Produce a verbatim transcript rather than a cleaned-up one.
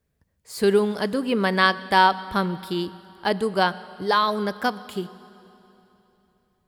ꯁꯨꯔꯨꯡ ꯑꯗꯨꯒꯤ ꯃꯅꯥꯛꯇ ꯐꯝꯈꯤ ꯑꯗꯨꯒ ꯂꯥꯎꯅ ꯀꯞꯈꯤ꯫